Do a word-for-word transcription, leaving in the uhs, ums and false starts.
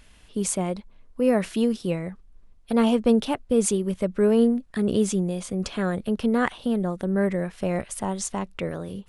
he said. "We are few here, and I have been kept busy with the brewing uneasiness in town and cannot handle the murder affair satisfactorily."